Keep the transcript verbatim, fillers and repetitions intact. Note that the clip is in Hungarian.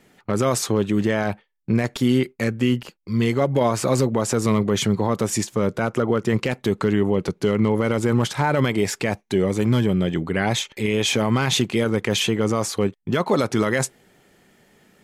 az az, hogy ugye neki eddig még abba az, azokban a szezonokban is, amikor hat assziszt felett átlagolt, ilyen kettő körül volt a turnover, azért most három egész kettő, az egy nagyon nagy ugrás, és a másik érdekesség az az, hogy gyakorlatilag ezt